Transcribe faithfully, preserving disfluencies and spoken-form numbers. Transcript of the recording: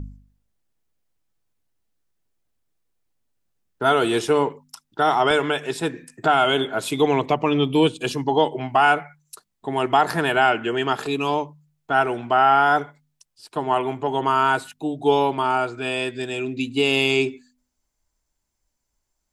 Claro, y eso, claro, a ver, hombre, ese, claro, a ver, así como lo estás poniendo tú, es, es un poco un bar, como el bar general. Yo me imagino, claro, un bar es como algo un poco más cuco, más de tener un D J.